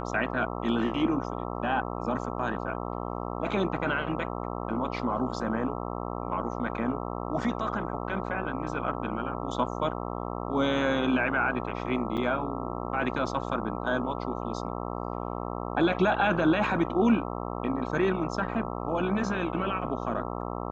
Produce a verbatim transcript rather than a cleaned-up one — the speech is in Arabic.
ساعتها الغي له ده ظرف قهري فعلا. لكن انت كان عندك الماتش معروف زمانه ومعروف مكانه، وفي طاقم حكام فعلا نزل ارض الملعب وصفر، واللعيبه قعدت عشرين دقيقه وبعد كده صفر بانتهاء الماتش وخلصنا. قال لك لا، ده اللائحه بتقول ان الفريق المنسحب هو اللي نزل الملعب وخرج.